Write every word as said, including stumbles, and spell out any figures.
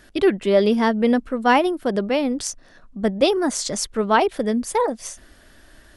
It would really have been a providing for the parents, but they must just provide for themselves.